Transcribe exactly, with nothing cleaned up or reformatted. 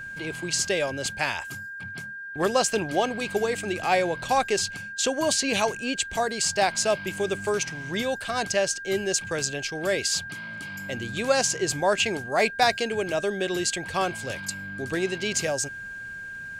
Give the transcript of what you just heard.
if we stay on this path. We're less than one week away from the Iowa caucus, so we'll see how each party stacks up before the first real contest in this presidential race. And the U S is marching right back into another Middle Eastern conflict. We'll bring you the details.